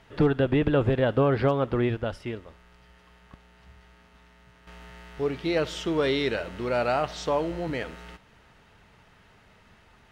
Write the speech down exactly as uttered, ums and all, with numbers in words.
Leitura da Bíblia, o vereador João Adroir da Silva. Porque a sua ira durará só um momento.